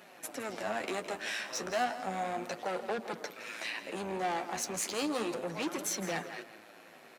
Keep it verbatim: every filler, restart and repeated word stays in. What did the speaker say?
Да, и это всегда э, такой опыт именно осмысления, увидеть себя.